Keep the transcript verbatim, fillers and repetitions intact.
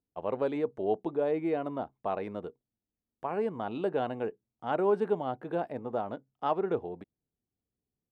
അവർ വലിയ പോപ്പ് ഗായികയാണെന്നാ പറയുന്നത്. പഴയ നല്ല ഗാനങ്ങൾ അരോചകമാക്കുക എന്നതാണ് അവരുടെ ഹോബി.